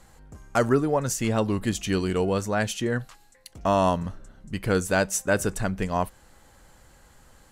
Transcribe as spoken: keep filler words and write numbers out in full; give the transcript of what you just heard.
I really want to see how Lucas Giolito was last year, um, because that's that's a tempting offer.